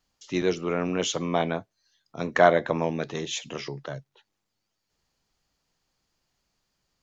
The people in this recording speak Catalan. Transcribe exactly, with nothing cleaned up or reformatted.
bastides durant una setmana, encara que amb el mateix resultat.